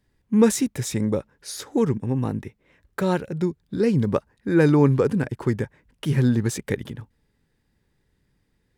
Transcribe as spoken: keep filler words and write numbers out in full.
ꯃꯁꯤ ꯇꯁꯦꯡꯕ ꯁꯣꯔꯨꯝ ꯑꯃ ꯃꯥꯟꯗꯦ꯫ ꯀꯥꯔ ꯑꯗꯨ ꯂꯩꯅꯕ ꯂꯂꯣꯟꯕ ꯑꯗꯨꯅ ꯑꯩꯈꯣꯏꯗ ꯀꯤꯍꯜꯂꯤꯕꯁꯤ ꯀꯔꯤꯒꯤꯅꯣ?